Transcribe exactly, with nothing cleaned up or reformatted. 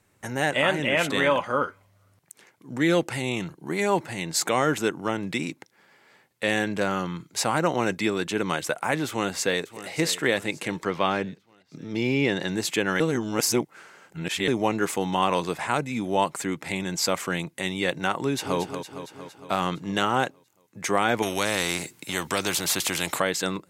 And that and, I understand. And real hurt. Real pain, real pain, scars that run deep. And um, so I don't want to delegitimize that. I just want to say history, I think, can provide me and, and this generation really wonderful models of how do you walk through pain and suffering and yet not lose hope, um, not drive away your brothers and sisters in Christ. And